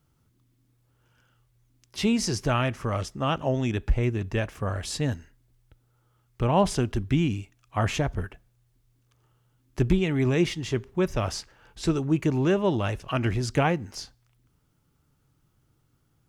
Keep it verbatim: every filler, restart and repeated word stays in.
Jesus died for us not only to pay the debt for our sin, but also to be our shepherd, to be in relationship with us so that we could live a life under his guidance.